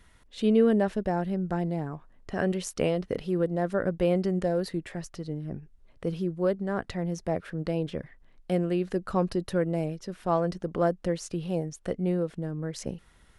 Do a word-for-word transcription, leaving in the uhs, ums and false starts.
She knew enough about him by now to understand that he would never abandon those who trusted in him, that he would not turn his back from danger, and leave the Comte de Tournay to fall into the bloodthirsty hands that knew of no mercy.